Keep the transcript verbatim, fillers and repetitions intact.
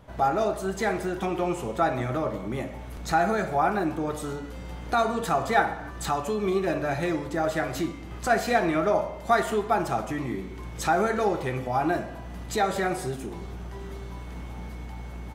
把肉汁、酱汁通通锁在牛肉里面，才会滑嫩多汁。倒入炒酱，炒出迷人的黑胡椒香气，再下牛肉，快速拌炒均匀，才会肉甜滑嫩，焦香十足。